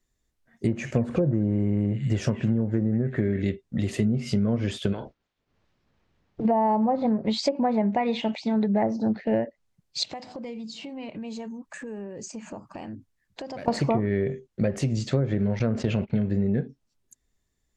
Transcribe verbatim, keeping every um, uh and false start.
Et tu penses quoi des, des champignons vénéneux que les, les phénix ils mangent justement? Bah moi j'aime je sais que moi j'aime pas les champignons de base donc euh, j'ai pas trop d'avis dessus mais, mais j'avoue que c'est fort quand même. Toi t'en Bah, tu penses sais quoi? que, bah, tu sais que dis-toi, j'ai mangé un de ces champignons vénéneux.